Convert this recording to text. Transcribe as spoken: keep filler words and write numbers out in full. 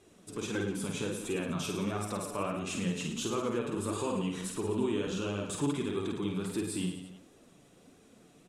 W bezpośrednim sąsiedztwie naszego miasta spalanie śmieci. Przewaga wiatrów zachodnich spowoduje, że skutki tego typu inwestycji